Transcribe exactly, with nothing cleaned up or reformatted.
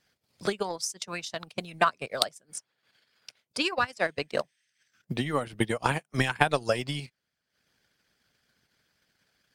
legal situation can you not get your license? D U Is are a big deal. D U Is are a big deal. I, I mean, I had a lady